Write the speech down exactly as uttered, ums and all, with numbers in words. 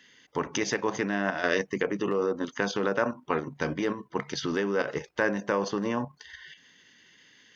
¿Por qué se acogen a, a este capítulo en el caso de la T A M? Por, también porque su deuda está en Estados Unidos.